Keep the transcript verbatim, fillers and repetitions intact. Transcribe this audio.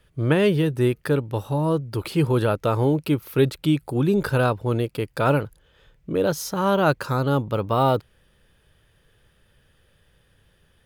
मैं यह देख कर बहुत दुखी हो जाता हूँ कि फ़्रिज की कूलिंग खराब होने के कारण मेरा सारा खाना बर्बाद